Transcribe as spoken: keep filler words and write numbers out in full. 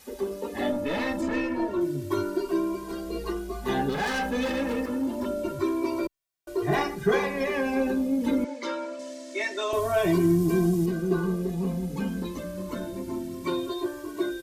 and dancing and laughing and praying in the rain.